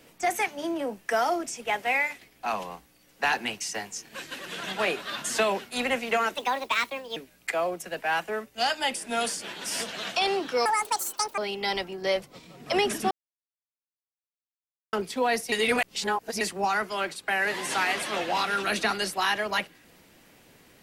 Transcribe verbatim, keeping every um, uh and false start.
Doesn't mean you go together. Oh, well, that makes sense. Wait, so even if you don't have to go to the bathroom, you go to the bathroom? That makes no sense. In girls, none of you live. It makes total On two, I see the you know, this water flow experiment in science where water rushed down this ladder like